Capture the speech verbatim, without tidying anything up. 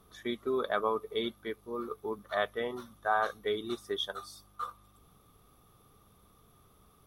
Three to about eight people would attend the daily sessions.